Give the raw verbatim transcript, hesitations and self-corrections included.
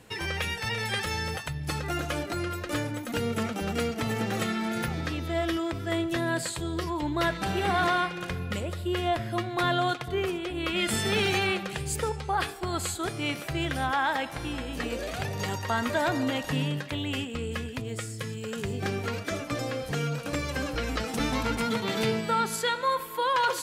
Η βελουδένια σου ματιά με έχει εχμαλωτήσει, στο πάθος σου τη φυλακή για πάντα με έχει κλείσει. Δώσε μου φως